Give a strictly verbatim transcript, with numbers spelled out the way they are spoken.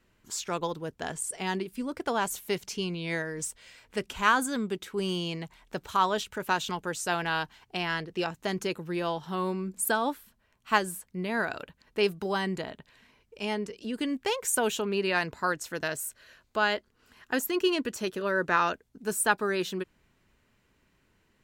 struggled with this. And if you look at the last fifteen years, the chasm between the polished professional persona and the authentic, real home self has narrowed. They've blended. And you can thank social media in parts for this, but I was thinking in particular about the separation between